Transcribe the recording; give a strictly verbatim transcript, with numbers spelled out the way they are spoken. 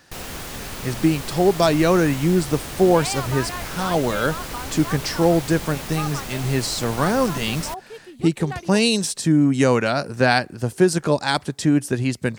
is being told by Yoda to use the Force of his power to control different things in his surroundings. He complains to Yoda that the physical aptitudes that he's been